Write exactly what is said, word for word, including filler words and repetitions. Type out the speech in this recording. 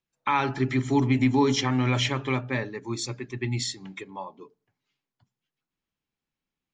Altri più furbi di voi ci hanno lasciato la pelle, voi sapete benissimo in che modo.